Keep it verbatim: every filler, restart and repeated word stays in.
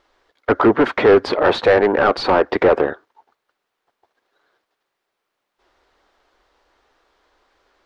A group of kids are standing outside together.